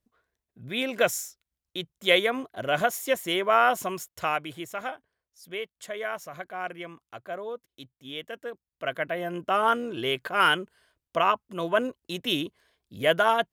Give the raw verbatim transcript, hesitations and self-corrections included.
Wielgus इत्ययं रहस्यसेवासंस्थाभिः सह स्वेच्छया सहकार्यम् अकरोत् इत्येतत् प्रकटयन्तान् लेखान् प्राप्नुवन् इति यदा